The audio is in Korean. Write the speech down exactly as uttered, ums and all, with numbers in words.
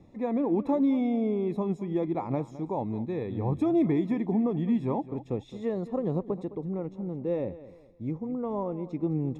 하면 오타니 선수 이야기를 안 할 수가 없는데 여전히 메이저리그 홈런 일 위죠. 그렇죠. 시즌 서른여섯 번째 또 홈런을 쳤는데 이 홈런이 지금